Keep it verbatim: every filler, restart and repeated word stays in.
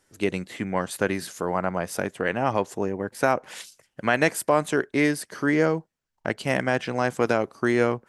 getting two more studies for one of my sites right now. Hopefully it works out. And my next sponsor is Creo. I can't imagine life without Creo.